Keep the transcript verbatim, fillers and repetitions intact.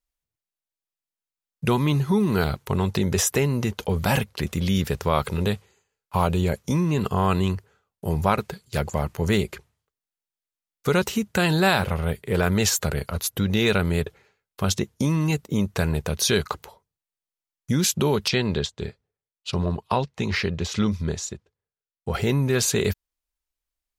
Då min hunger på någonting beständigt och verkligt i livet vaknade hade jag ingen aning om vart jag var på väg. För att hitta en lärare eller mästare att studera med fanns det inget internet att söka på. Just då kändes det som om allting skedde slumpmässigt och händelse